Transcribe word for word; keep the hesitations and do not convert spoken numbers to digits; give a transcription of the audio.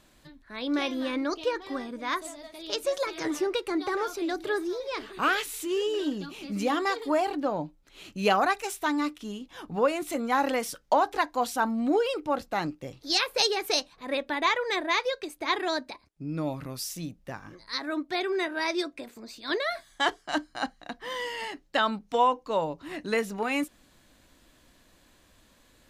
Ay, María, ¿no te acuerdas? Esa es la canción que cantamos el otro día. Ah, sí, ya me acuerdo. Y ahora que están aquí, voy a enseñarles otra cosa muy importante. Ya sé, ya sé. A reparar una radio que está rota. No, Rosita. ¿A romper una radio que funciona? Tampoco. Les voy a...